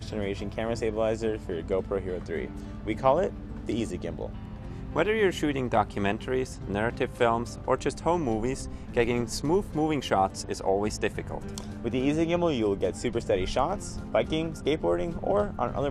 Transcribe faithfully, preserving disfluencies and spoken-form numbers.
Generation camera stabilizer for your GoPro Hero three. We call it the Easy Gimbal. Whether you're shooting documentaries, narrative films, or just home movies, getting smooth moving shots is always difficult. With the Easy Gimbal, you'll get super steady shots, biking, skateboarding, or on other